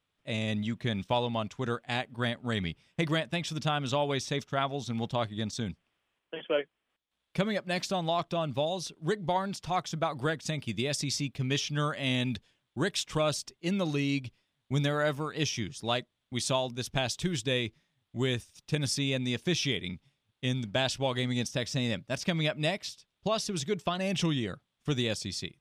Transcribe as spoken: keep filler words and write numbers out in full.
and you can follow him on Twitter at Grant Ramey. Hey, Grant, thanks for the time. As always, safe travels, and we'll talk again soon. Thanks, Mike. Coming up next on Locked On Vols, Rick Barnes talks about Greg Sankey, the S E C commissioner, and Rick's trust in the league when there are ever issues, like we saw this past Tuesday with Tennessee and the officiating in the basketball game against Texas A and M. That's coming up next. Plus, it was a good financial year for the S E C.